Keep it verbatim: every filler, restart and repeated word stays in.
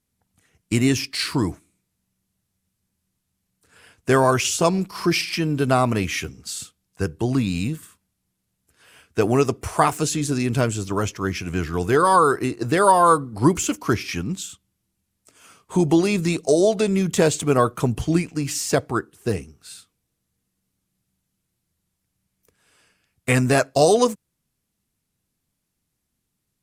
It is true. There are some Christian denominations that believe that one of the prophecies of the end times is the restoration of Israel. There are, there are groups of Christians who believe the Old and New Testament are completely separate things, and that all of